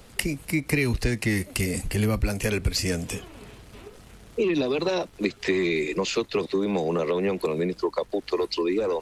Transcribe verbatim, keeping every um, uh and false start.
¿Qué, qué cree usted que, que, que le va a plantear el presidente? Mire, la verdad, este, nosotros tuvimos una reunión con el ministro Caputo el otro día donde